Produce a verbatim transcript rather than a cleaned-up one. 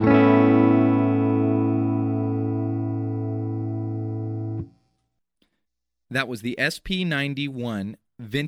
That was the S P ninety-one Vintage